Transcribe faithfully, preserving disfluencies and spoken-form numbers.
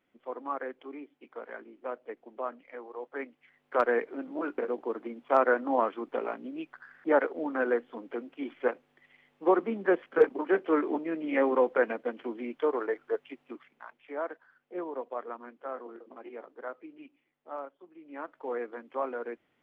informare turistică realizate cu bani europeni, care în multe locuri din țară nu ajută la nimic, iar unele sunt închise. Vorbind despre bugetul Uniunii Europene pentru viitorul exercițiu financiar, europarlamentarul Maria Grapini a subliniat că o eventuală